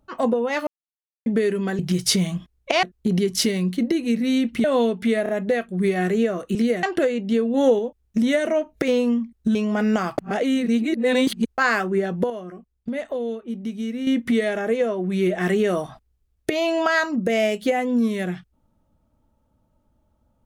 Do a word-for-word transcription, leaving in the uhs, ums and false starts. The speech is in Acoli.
obeweko bedo mal die ceng e die ceng ki digri piero adek wi aryo iliet to i die wo liero piny ling manok ba iri gi deni pa wi aboro me o i digri piero aryo wi aryo piny man ber ki anyira